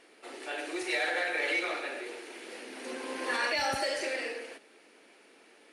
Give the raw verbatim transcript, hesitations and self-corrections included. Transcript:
తను చూసి ఏడడానికి రెడీగా ఉండండి. నాకే అవసరం చూడు.